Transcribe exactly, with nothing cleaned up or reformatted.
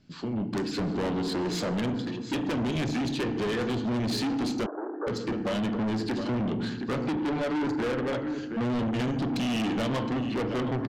fundo percentual do seu orçamento, e também existe a ideia dos municípios participarem com este fundo, para que tenha uma reserva no momento que dá uma política pública